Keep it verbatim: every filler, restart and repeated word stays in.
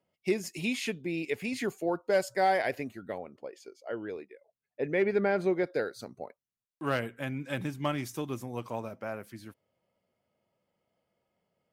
his he should be, if he's your fourth best guy, I think you're going places. I really do. And maybe the Mavs will get there at some point. Right. And and his money still doesn't look all that bad if he's your